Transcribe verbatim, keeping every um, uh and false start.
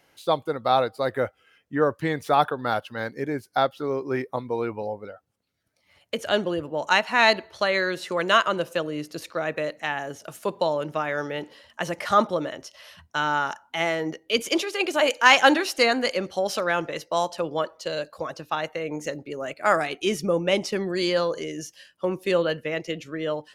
something about it. It's like a European soccer match, man. It is absolutely unbelievable over there. It's unbelievable. I've had players who are not on the Phillies describe it as a football environment, as a compliment. Uh, and it's interesting because I, I understand the impulse around baseball to want to quantify things and be like, all right, is momentum real? Is home field advantage real?